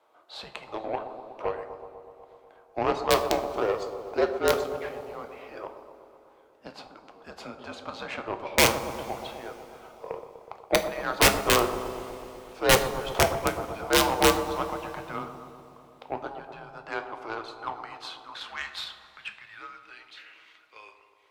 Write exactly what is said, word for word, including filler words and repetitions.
seeking the Lord, praying. Well, let's not hold fast. That fast between you and Him, it's it's a disposition of heart towards Him. Uh, over the years, I've done fast. There's totally liquid. If there wasn't liquid, you could do it. Well, then you do the Daniel fast. No meats, no sweets, but you can eat other things. Uh,